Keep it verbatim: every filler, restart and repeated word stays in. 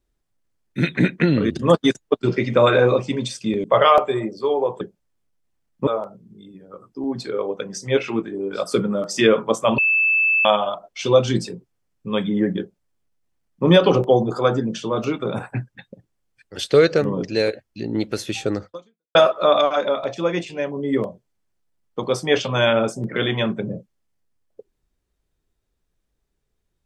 Ведь многие используют какие-то алхимические аппараты, золото, да, и ртуть, вот они смешивают, особенно все в основном на шиладжите, многие йоги. У меня тоже полный холодильник шиладжита. Что это вот. для, для непосвященных? Очеловеченное мумиё, только смешанное с микроэлементами.